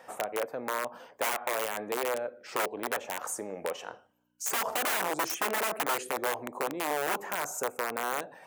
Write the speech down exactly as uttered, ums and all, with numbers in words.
موفقیت ما در آینده شغلی و شخصیمون باشن. ساختار آموزشی ما هم که بهش نگاه میکنیم متاسفانه